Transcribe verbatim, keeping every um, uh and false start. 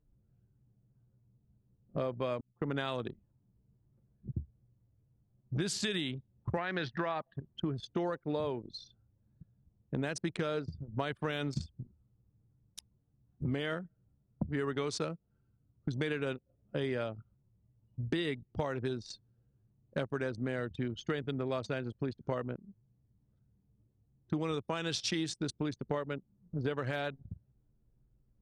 of uh, criminality. This city, crime has dropped to historic lows. And that's because, my friends, the mayor, Villaraigosa, who's made it a, a, a big part of his effort as mayor to strengthen the Los Angeles Police Department, to one of the finest chiefs this police department has ever had,